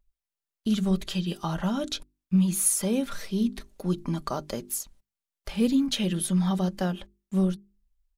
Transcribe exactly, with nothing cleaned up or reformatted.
Իր ոտքերի առաջ մի սև խիտ կույտ նկատեց։ Թերին չէր ուզում հավատալ, որ